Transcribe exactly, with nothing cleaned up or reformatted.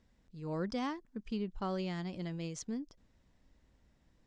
"Your dad?" repeated Pollyanna in amazement.